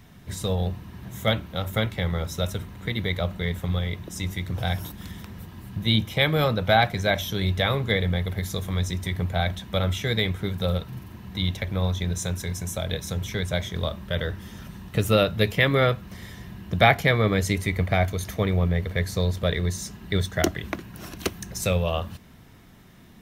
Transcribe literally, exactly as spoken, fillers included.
So front uh, front camera, so that's a pretty big upgrade from my Z three Compact. The camera on the back is actually downgraded megapixel from my Z three Compact, but I'm sure they improved the the technology and the sensors inside it, so I'm sure it's actually a lot better. Because the the camera, the back camera of my Z three Compact was twenty-one megapixels, but it was it was crappy. So uh,